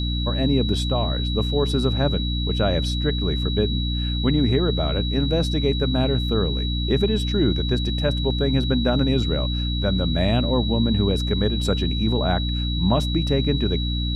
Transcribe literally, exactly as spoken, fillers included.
or any of the stars, the forces of heaven, which I have strictly forbidden. When you hear about it, investigate the matter thoroughly. If it is true that this detestable thing has been done in Israel, then the man or woman who has committed such an evil act must be taken to the